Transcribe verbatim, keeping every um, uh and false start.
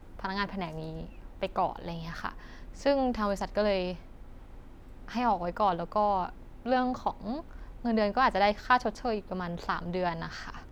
พนักงานแผนกนี้ไปก่อนอะไรเงี้ยค่ะซึ่งทางบริษัทก็เลยให้ออกไว้ก่อนแล้วก็เรื่องของเงินเดือนก็อาจจะได้ค่าชดเชยอีกประมาณสามเดือนนะคะ